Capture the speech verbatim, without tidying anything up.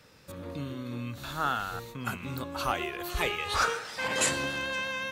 Mm, ha, mm, no, hayır, hayır.